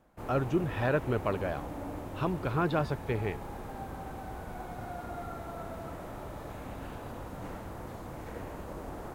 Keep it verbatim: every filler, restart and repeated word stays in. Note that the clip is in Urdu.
ارجن حیرت میں پڑ گیا۔ ہم کہاں جا سکتے ہیں؟